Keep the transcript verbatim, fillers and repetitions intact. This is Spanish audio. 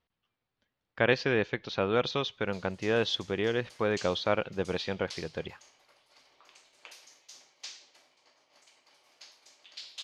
Carece de efectos adversos, pero en cantidades superiores puede causar depresión respiratoria.